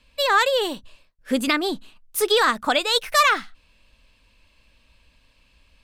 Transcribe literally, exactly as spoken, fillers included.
あり。藤波、次はこれでいくから。